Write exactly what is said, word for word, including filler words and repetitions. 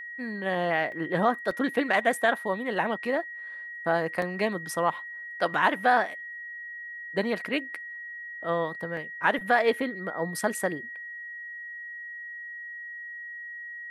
آه، اللي هو انت طول الفيلم قاعد عايز تعرف هو مين اللي عمل كده، فكان جامد بصراحة. طب عارف بقى دانيال كريج؟ اه تمام. عارف بقى ايه فيلم او مسلسل